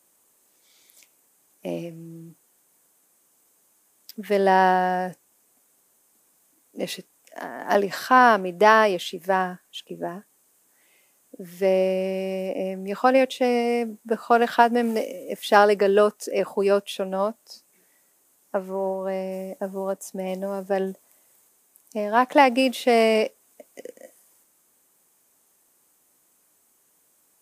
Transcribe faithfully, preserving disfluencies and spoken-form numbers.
יש את הליכה, עמידה, ישיבה, שכיבה, ויכול להיות שבכל אחד מהם אפשר לגלות איכויות שונות עבור, עבור עצמנו, אבל רק להגיד